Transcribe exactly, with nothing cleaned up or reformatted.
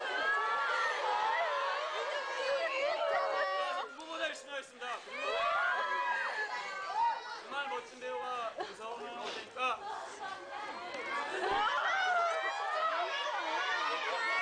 후보자 열심히 하겠습니다. 정말 멋진 배우가 여기서 나올 테니까